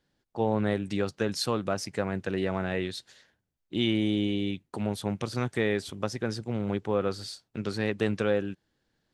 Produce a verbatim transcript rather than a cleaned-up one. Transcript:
con el dios del sol, básicamente le llaman a ellos. Y como son personas que son básicamente son como muy poderosas, entonces dentro del